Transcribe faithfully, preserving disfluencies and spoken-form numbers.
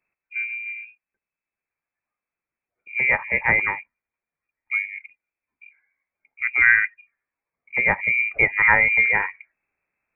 ไม่อยากให้ใครรู้ไม่อยากให้เสียหายไม่อยาก